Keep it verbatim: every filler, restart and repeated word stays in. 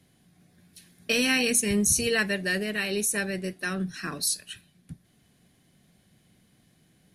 Ella es en sí la verdadera Elizabeth de Tannhäuser.